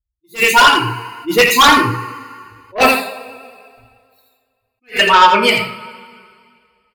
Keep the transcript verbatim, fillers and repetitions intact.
dissection dissection โอ๊ยไม่จะมาวันนี้